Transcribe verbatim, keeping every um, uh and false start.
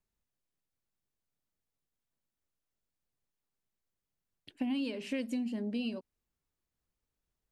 反正也是精神病有。